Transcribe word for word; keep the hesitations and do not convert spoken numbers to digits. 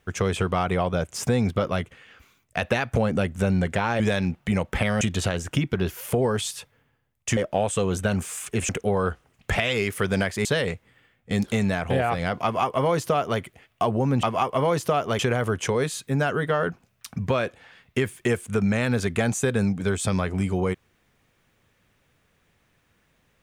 her choice, her body, all that things. But like at that point, like then the guy, then, you know, parent, she decides to keep it, is forced to also is then if or pay for the next say in, in that whole yeah. thing. I've, I've, I've always thought like a woman, I've, I've always thought like should have her choice in that regard. But if, if the man is against it and there's some like legal way